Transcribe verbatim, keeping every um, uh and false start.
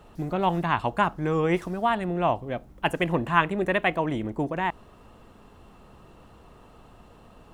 มึงก็ลองด่าเขากลับเลยเขาไม่ว่าอะไรมึงหรอกแบบอาจจะเป็นหนทางที่มึงจะได้ไปเกาหลีเหมือนกูก็ได้